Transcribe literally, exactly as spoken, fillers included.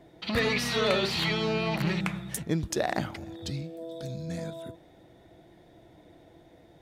makes us human and down deep.